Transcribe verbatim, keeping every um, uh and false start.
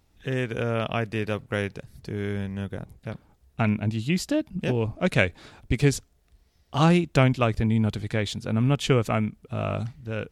It uh, I did upgrade to Nougat. Yeah. And and you used it? Yep. Or okay, because I don't like the new notifications, and I'm not sure if I'm uh, the